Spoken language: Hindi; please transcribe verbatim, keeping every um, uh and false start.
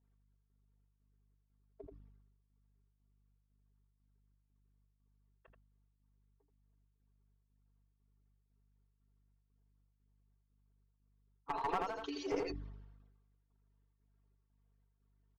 मतलब कि ये